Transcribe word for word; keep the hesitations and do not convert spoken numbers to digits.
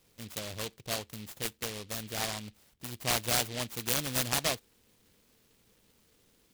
And so I hope the Pelicans take their revenge out on the Utah Jazz once again. And then how about